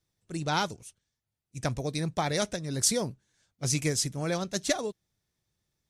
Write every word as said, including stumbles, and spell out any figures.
privados y tampoco tienen pareo hasta en elección. Así que si tú no levantas chavos,